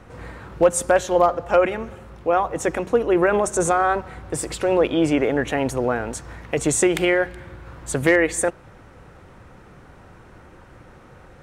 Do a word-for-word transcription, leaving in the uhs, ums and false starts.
What's special about the Podium? Well, it's a completely rimless design. It's extremely easy to interchange the lens. As you see here, it's a very simple